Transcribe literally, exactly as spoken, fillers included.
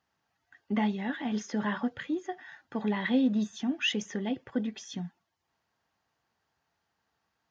D'ailleurs, elle sera reprise pour la réédition chez Soleil Productions.